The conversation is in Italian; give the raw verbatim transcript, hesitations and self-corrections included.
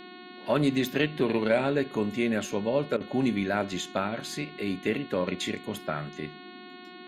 Ogni distretto rurale contiene a sua volta alcuni villaggi sparsi e i territori circostanti.